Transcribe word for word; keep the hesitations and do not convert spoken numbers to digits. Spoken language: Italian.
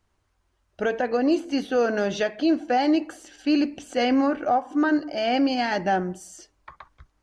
Protagonisti sono Joaquin Phoenix, Philip Seymour Hoffman e Amy Adams.